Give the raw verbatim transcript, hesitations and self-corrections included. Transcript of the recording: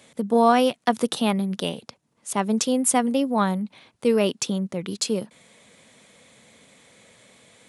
The Boy of the Canongate, seventeen seventy-one through eighteen thirty-two.